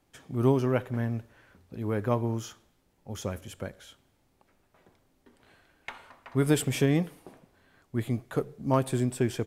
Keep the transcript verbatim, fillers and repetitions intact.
We would also recommend that you wear goggles or safety specs. With this machine, we can cut miters in two separate